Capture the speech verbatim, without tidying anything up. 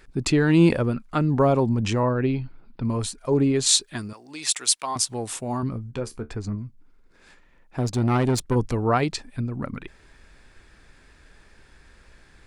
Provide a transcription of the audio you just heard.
The tyranny of an unbridled majority, the most odious and the least responsible form of despotism, has denied us both the right and the remedy.